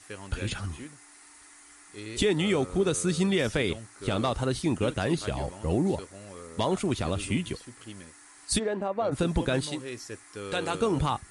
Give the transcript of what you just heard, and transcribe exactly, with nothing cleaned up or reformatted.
赔偿你。见女友哭得撕心裂肺，想到她的性格胆小柔弱，王树想了许久。虽然他万分不甘心，但他更怕